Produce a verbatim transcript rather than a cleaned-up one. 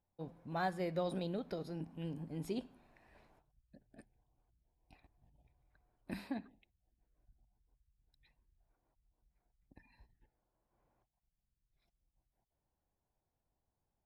más de dos minutos en, en- en sí.